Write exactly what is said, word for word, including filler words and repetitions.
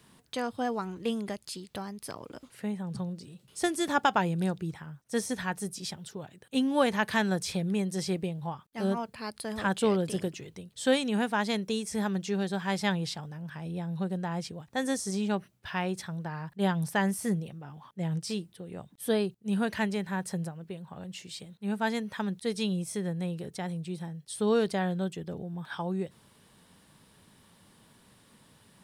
就会往另一个极端走了，非常冲击。甚至他爸爸也没有逼他，这是他自己想出来的，因为他看了前面这些变化，然后他最后他做了这个决定。所以你会发现第一次他们聚会的时候，他像一个小男孩一样会跟大家一起玩，但这实境秀拍长达两三四年吧，两季左右，所以你会看见他成长的变化跟曲线。你会发现他们最近一次的那个家庭聚餐，所有家人都觉得我们好远。